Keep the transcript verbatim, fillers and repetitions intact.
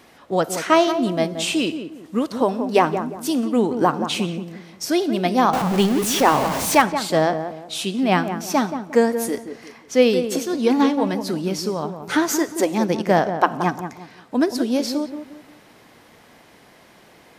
我差你们去，如同羊进入狼群，所以你们要灵巧像蛇，驯良像鸽子。所以其实原来我们主耶稣哦，他是怎样的一个榜样？我们主耶稣